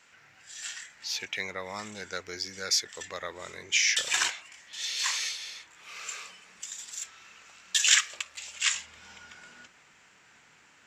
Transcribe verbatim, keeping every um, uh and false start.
سیټینګ روان دی دا به ځي داسې په بره باندې انشاءالله.